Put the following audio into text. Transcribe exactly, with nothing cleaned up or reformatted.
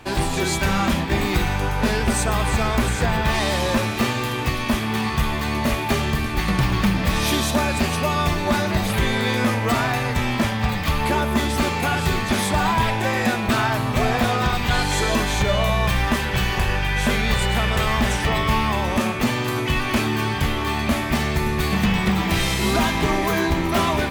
It's just not me, it's all so sad. She swears it's wrong when it's feeling right. Confuse the passion just like day and night. Well, I'm not so sure she's coming on strong. Like the wind blowing